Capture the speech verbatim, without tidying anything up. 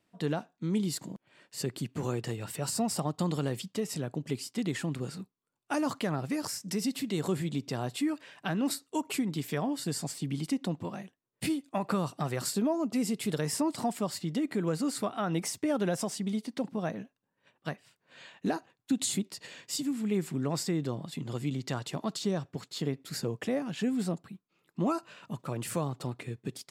de la milliseconde. Ce qui pourrait d'ailleurs faire sens à entendre la vitesse et la complexité des chants d'oiseaux. Alors qu'à l'inverse, des études et revues de littérature annoncent aucune différence de sensibilité temporelle. Puis, encore inversement, des études récentes renforcent l'idée que l'oiseau soit un expert de la sensibilité temporelle. Bref, là, tout de suite, si vous voulez vous lancer dans une revue de littérature entière pour tirer tout ça au clair, je vous en prie. Moi, encore une fois en tant que petit